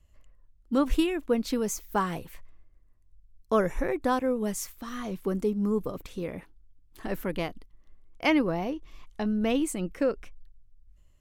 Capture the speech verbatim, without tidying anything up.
moved here when she was five. Or her daughter was five when they moved here. I forget. Anyway, amazing cook.